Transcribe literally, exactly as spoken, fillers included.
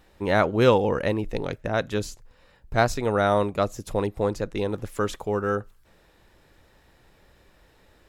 at will or anything like that. Just passing around, got to twenty points at the end of the first quarter.